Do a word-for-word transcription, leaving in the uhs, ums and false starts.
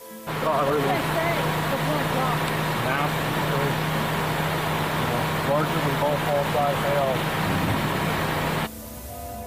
Oh, what did it say? Mass is larger than golf ball size hail.